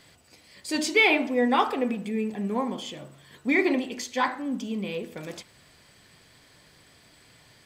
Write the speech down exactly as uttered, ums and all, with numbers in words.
So today, we are not going to be doing a normal show. We are going to be extracting D N A from a